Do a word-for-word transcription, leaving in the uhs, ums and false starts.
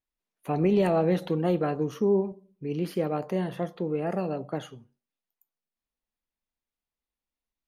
Familia babestu nahi baduzu, milizia batean sartu beharra daukazu.